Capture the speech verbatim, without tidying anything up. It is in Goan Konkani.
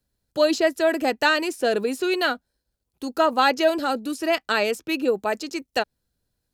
पयशे चड घेता आनी सर्विसूय ना. तुका वाजेवन हांव दुसरें आय एस पी घेवपाचें चिंत्तां.